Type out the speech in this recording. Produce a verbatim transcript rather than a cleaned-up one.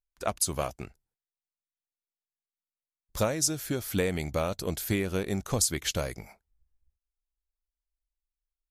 abzuwarten. Preise für Flämingbad und Fähre in Coswig steigen.